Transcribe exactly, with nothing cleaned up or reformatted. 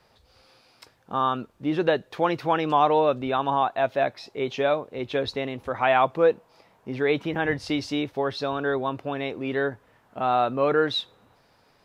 Um, these are the twenty twenty model of the Yamaha F X H O, H O standing for high output. These are eighteen hundred c c, four cylinder, one point eight liter uh, motors.